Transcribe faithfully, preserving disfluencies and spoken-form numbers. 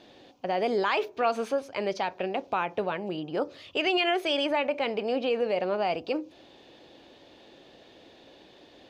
അതായത് life processes എന്ന ചാപ്റ്ററിൻ്റെ പാർട്ട് വൺ വീഡിയോ. ഇതിങ്ങനൊരു സീരീസ് ആയിട്ട് കണ്ടിന്യൂ ചെയ്ത് വരുന്നതായിരിക്കും.